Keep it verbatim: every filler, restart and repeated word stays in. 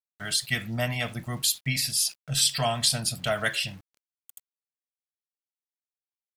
give many of the group's pieces a strong sense of direction.